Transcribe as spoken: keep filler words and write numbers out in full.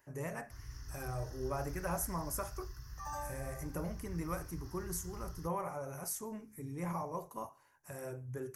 هديها لك. آه وبعد كده هسمع نصيحتك. آه انت ممكن دلوقتي بكل سهولة تدور على الاسهم اللي ليها علاقة آه